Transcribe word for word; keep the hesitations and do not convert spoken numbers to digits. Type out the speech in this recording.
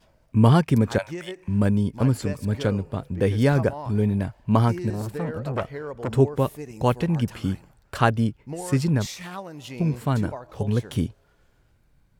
ꯃꯍꯥꯛꯀꯤ ꯃꯆꯥꯅꯨꯄꯤ ꯃꯅꯤ ꯑꯃꯁꯨꯡ ꯃꯆꯥꯅꯨꯄꯥ ꯗꯍꯌꯥꯒ ꯂꯣꯏꯅꯅ ꯃꯍꯥꯛꯅ ꯃꯐꯝ ꯑꯗꯨꯗ ꯄꯨꯊꯣꯛꯄ ꯀꯣꯇꯟꯒꯤ ꯐꯤ, ꯈꯥꯗꯤ ꯁꯤꯖꯤꯟꯅꯕ ꯃꯄꯨꯡ ꯐꯥꯅ ꯍꯣꯡꯂꯛꯈꯤ꯫